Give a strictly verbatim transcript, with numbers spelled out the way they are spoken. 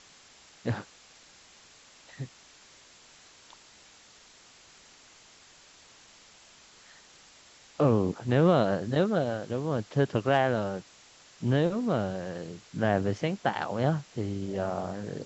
Ừ, nếu mà nếu mà đúng rồi, thế thực ra là nếu mà là về sáng tạo nhá thì ờ,